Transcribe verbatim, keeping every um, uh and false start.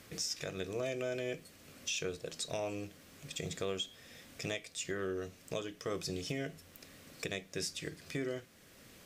It's got a little line on it, shows that it's on. You can change colors. Connect your logic probes into here. Connect this to your computer.